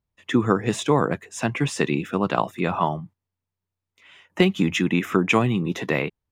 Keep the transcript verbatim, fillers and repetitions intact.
to her historic Center City, Philadelphia home. Thank you, Judy, for joining me today